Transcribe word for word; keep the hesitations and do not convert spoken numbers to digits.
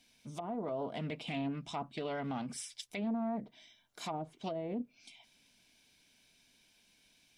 viral and became popular amongst fan art, cosplay,